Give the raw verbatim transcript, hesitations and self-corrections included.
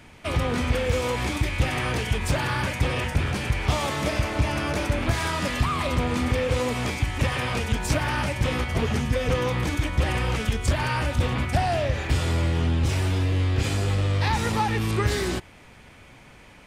Everybody scream!